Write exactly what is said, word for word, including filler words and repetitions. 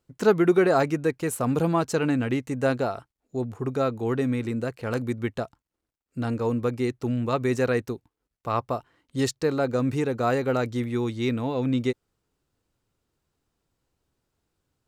ಚಿತ್ರ ಬಿಡುಗಡೆ ಆಗಿದ್ದಕ್ಕೆ ಸಂಭ್ರಮಾಚರಣೆ ನಡೀತಿದ್ದಾಗ ಒಬ್ಬ್ ಹುಡ್ಗ ಗೋಡೆ ಮೇಲಿಂದ ಕೆಳಗ್ ಬಿದ್ಬಿಟ್ಟ. ನಂಗ್ ಅವ್ನ್ ಬಗ್ಗೆ ತುಂಬಾ ಬೇಜಾರಾಯ್ತು. ಪಾಪ ಎಷ್ಟೆಲ್ಲ ಗಂಭೀರ ಗಾಯಗಳಾಗಿವ್ಯೋ ಏನೋ ಅವ್ನಿಗೆ.